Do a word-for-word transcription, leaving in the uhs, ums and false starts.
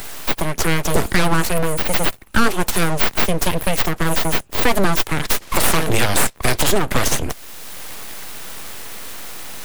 There are charges, eyewash removal. This is all hotels seem to increase their prices, for the most part, the same. Yes, uh, there's no question.